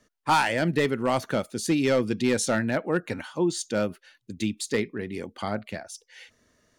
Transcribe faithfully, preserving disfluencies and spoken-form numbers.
Hi, I'm David Rothkopf, the C E O of the D S R Network and host of the Deep State Radio podcast.